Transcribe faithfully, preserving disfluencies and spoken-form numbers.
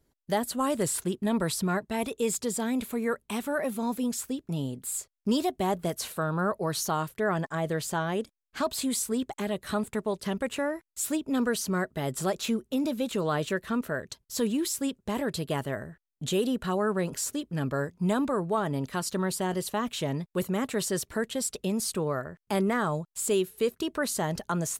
That's why the Sleep Number Smart Bed is designed for your ever-evolving sleep needs. Need a bed that's firmer or softer on either side? Helps you sleep at a comfortable temperature? Sleep Number Smart Beds let you individualize your comfort, so you sleep better together. J D Power ranks Sleep Number number one in customer satisfaction with mattresses purchased in-store. And now, save fifty percent on the Sleep